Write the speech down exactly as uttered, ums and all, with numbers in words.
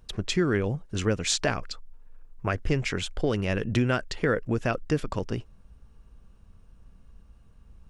Its material is rather stout. My pincers pulling at it do not tear it without difficulty.